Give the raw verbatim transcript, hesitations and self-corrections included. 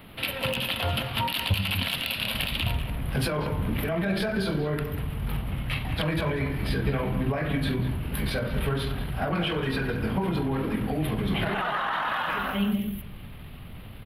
And so, you know, I'm going to accept this award. Tony told me, he said, you know, we'd like you to accept the first. I wasn't sure whether he said that the Hofer's Award or the Old Hofer's Award.